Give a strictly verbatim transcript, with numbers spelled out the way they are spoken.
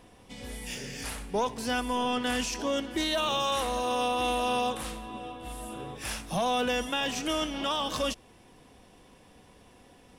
بغضمونش کن بیا، حال مجنون ناخوش